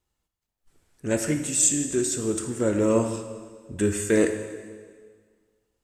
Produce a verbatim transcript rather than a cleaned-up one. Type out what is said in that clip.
L'Afrique du Sud se retrouve alors, de fait,